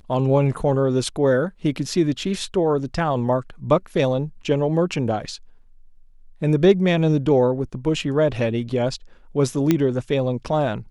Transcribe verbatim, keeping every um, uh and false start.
On one corner of the square, he could see the chief store of the town marked Buck Phelan General Merchandise. And the big man in the door with the bushy redhead, he guessed, was the leader of the Phelan clan.